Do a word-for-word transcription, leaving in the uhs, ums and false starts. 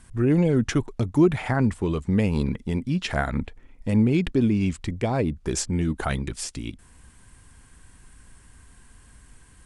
Bruno took a good handful of mane in each hand and made believe to guide this new kind of steed.